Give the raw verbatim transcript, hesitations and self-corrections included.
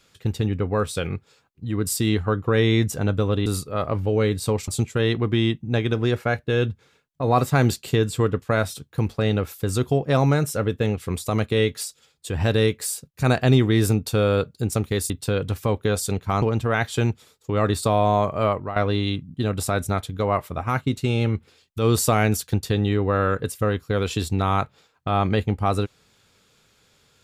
continued to worsen. You would see her grades and abilities uh, avoid social concentrate would be negatively affected. A lot of times kids who are depressed complain of physical ailments, everything from stomach aches to headaches, kind of any reason to, in some cases, to, to focus and conjugal interaction. So we already saw uh, Riley, you know, decides not to go out for the hockey team. Those signs continue where it's very clear that she's not uh, making positive.